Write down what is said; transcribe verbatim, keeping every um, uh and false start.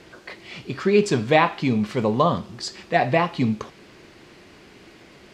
It creates a vacuum for the lungs. That vacuum